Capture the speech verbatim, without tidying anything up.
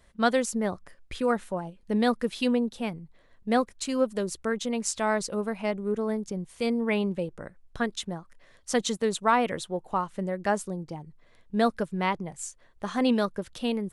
Mother's milk, Purefoy, the milk of human kin. Milk two of those burgeoning stars overhead, rutilant in thin rain vapor, punch milk, such as those rioters will quaff in their guzzling den. Milk of madness, the honey milk of Canaan's